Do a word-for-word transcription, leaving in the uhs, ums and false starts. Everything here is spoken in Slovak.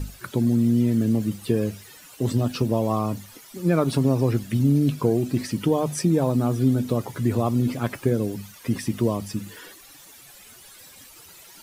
k tomu nie menovite označovala, nerad by som to nazval, že vinníkov tých situácií, ale nazvime to ako keby hlavných aktérov tých situácií.